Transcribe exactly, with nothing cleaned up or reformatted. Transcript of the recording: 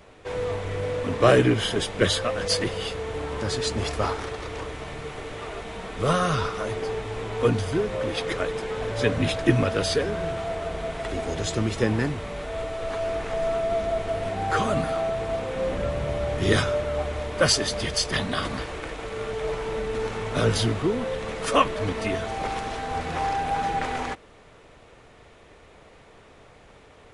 Und beides ist besser als ich. Das ist nicht wahr. Wahrheit und Wirklichkeit sind nicht immer dasselbe. Wie würdest du mich denn nennen? Connor. Ja, das ist jetzt der Name. Also gut, fort mit dir.